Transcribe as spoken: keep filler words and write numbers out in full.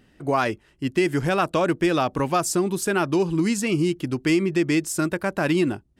e teve o relatório pela aprovação do senador Luiz Henrique, do P M D B de Santa Catarina.